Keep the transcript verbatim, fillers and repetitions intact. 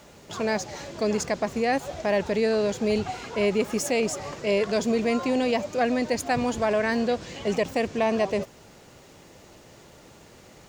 Personas con discapacidad para el periodo dos mil dieciséis dos mil veintiuno y actualmente estamos valorando el tercer plan de atención.